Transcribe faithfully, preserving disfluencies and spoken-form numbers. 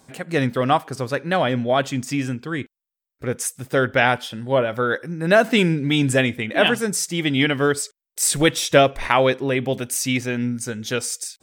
I kept getting thrown off because I was like, no, I am watching season three. But it's the third batch and whatever. Nothing means anything. Yeah. Ever since Steven Universe switched up how it labeled its seasons and just